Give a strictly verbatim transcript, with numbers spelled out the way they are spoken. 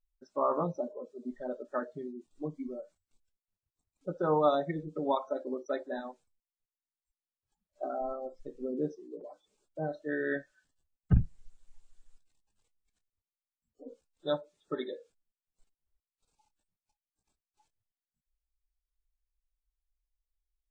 as far run cycle. It would be kind of a cartoon monkey run. But so uh, here's what the walk cycle looks like now. Uh, let's take away this and we'll watch it faster. No, it's pretty good.